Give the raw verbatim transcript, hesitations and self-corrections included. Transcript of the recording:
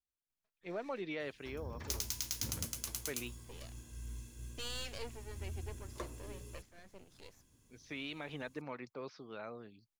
Igual moriría de frío, pero feliz. Sí, el sesenta y siete por ciento de personas eligió eso. Sí, imagínate morir todo sudado y